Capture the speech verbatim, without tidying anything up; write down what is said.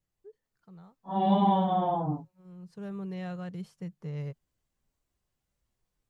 かな。ああ、うん、それも値上がりしてて、